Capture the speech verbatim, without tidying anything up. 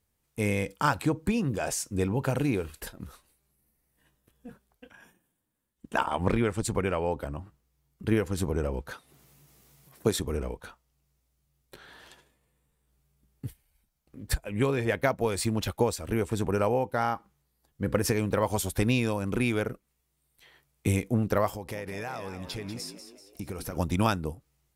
Eh, ah, ¿qué opingas del Boca River? No, River fue superior a Boca, ¿no? River fue superior a Boca. Fue superior a Boca. Yo desde acá puedo decir muchas cosas. River fue superior a Boca. Me parece que hay un trabajo sostenido en River. Eh, un trabajo que ha heredado de Michelis y que lo está continuando.